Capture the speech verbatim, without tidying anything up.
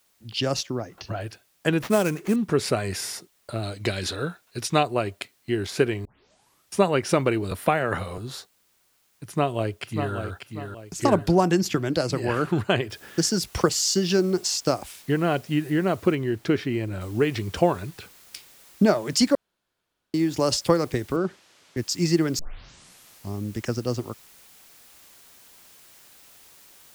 just right. Right. And it's not an imprecise uh, geyser. It's not like you're sitting, it's not like somebody with a fire hose. It's not like it's you're, not like, you're, not like it's you're, not a blunt instrument, as it yeah, were. Right. This is precision stuff. You're not, you, you're not putting your tushy in a raging torrent. No, it's eco. Use less toilet paper. It's easy to install um, because it doesn't work.